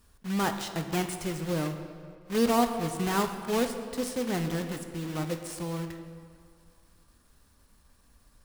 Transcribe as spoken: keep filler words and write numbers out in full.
Much against his will, Rudolph was now forced to surrender his beloved sword.